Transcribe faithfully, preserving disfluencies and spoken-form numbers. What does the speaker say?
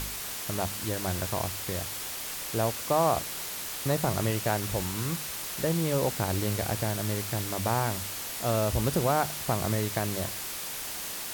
สำหรับเยอรมันและก็ออสเตรียแล้วก็ในฝั่งอเมริกันผมได้มีโอกาสเรียนกับอาจารย์อเมริกันมาบ้างเออผมรู้สึกว่าฝั่งอเมริกันเนี่ย